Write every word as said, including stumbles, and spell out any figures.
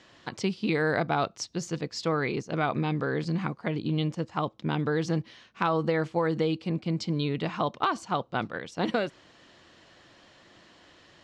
to hear about specific stories about members and how credit unions have helped members and how, therefore, they can continue to help us help members. I know it's